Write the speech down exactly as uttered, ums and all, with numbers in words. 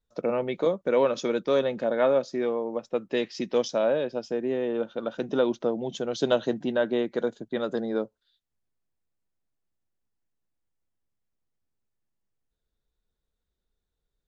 gastronómico, pero bueno, sobre todo El Encargado ha sido bastante exitosa, ¿eh? Esa serie, la, la gente le ha gustado mucho. No sé en Argentina qué, qué recepción ha tenido.